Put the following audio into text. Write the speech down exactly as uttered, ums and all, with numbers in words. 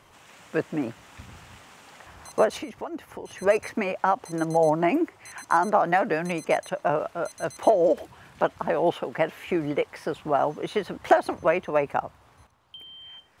with me. Well, she's wonderful. She wakes me up in the morning, and I not only get a, a, a paw, but I also get a few licks as well, which is a pleasant way to wake up.